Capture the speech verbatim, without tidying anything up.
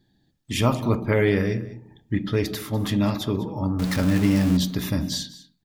Jacques Laperriere replaced Fortunato on the Canadiens' defense.